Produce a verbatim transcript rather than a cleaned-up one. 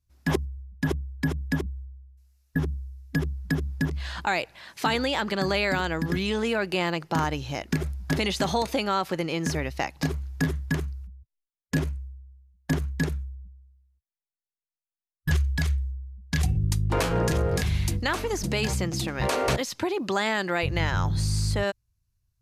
All right, finally, I'm gonna layer on a really organic body hit. Finish the whole thing off with an insert effect. Now for this bass instrument. It's pretty bland right now, so